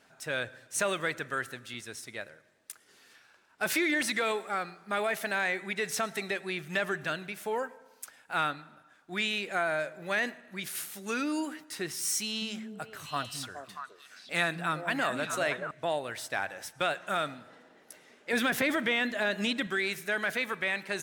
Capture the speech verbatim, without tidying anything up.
to celebrate the birth of Jesus together. A few years ago, um, my wife and I, we did something that we've never done before. Um, we uh, went, we flew to see a concert. And um, I know, that's like baller status, but um, it was my favorite band, uh, Need to Breathe. They're my favorite band because